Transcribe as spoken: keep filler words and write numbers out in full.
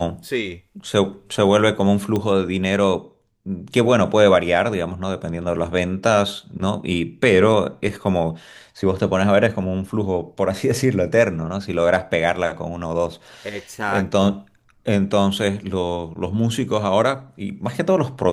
Sí, se, se vuelve como un flujo de dinero que, bueno, puede variar, digamos, ¿no? Dependiendo de las ventas, ¿no? Y, pero es como, si vos te pones a ver, es como un flujo, por así decirlo, eterno, ¿no? Si logras pegarla con uno o dos. exacto. Enton- entonces, lo- los músicos ahora, y más que todos los